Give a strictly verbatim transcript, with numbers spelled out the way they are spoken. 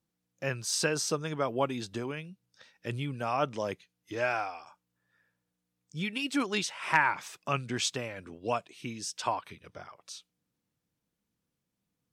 and says something about what he's doing, and you nod like, yeah, you need to at least half understand what he's talking about.